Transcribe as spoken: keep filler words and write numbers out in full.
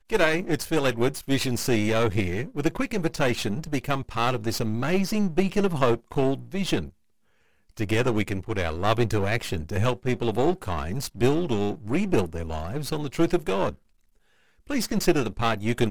G'day, it's Phil Edwards, Vision C E O here, with a quick invitation to become part of this amazing beacon of hope called Vision. Together we can put our love into action to help people of all kinds build or rebuild their lives on the truth of God. Please consider the part you can